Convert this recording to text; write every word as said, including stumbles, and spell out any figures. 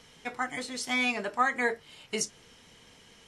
Your partners are saying, and the partner is